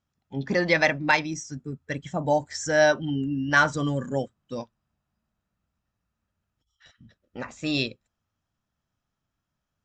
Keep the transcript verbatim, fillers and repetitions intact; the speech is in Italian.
Non credo di aver mai visto per chi fa box un naso non rotto. Ma sì,